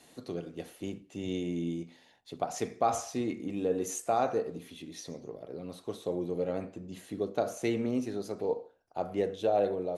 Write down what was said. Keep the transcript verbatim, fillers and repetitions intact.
Tutto per gli affitti, cioè, pa- se passi il- l'estate è difficilissimo trovare. L'anno scorso ho avuto veramente difficoltà, sei mesi sono stato a viaggiare con la